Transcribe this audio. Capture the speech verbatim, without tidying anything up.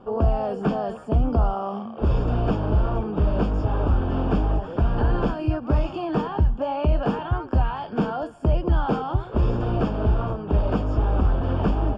Where's the single? Oh, you're breaking up, babe. I don't got no signal.